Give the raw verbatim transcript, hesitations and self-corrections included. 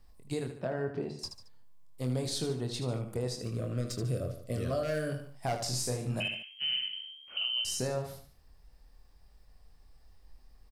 get a therapist, and make sure that you invest in your mental health and yeah. learn how to say no. Self.